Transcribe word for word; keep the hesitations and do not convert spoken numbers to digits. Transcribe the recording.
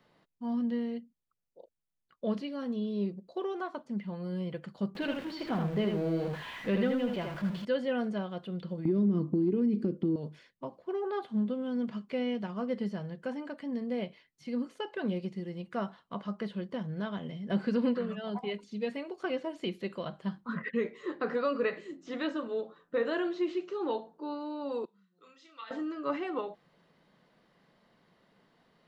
아, 근데 어지간히 뭐 코로나 같은 병은 이렇게 겉으로 표시가 안 되고 면역력이 약한 기저질환자가 좀 더 위험하고 이러니까 또 어, 코로나 정도면은 밖에 나가게 되지 않을까 생각했는데 지금 흑사병 얘기 들으니까 아, 밖에 절대 안 나갈래. 나 그 정도면 그냥 집에서 행복하게 살 수 있을 것 같아. 그래. 아, 그건 그래. 집에서 뭐 배달 음식 시켜 먹고 음식 맛있는 거 해 먹고